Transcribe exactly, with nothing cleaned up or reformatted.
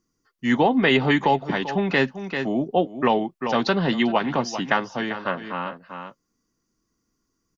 如果未去過葵涌嘅古屋路，就真係要搵個時間去行下。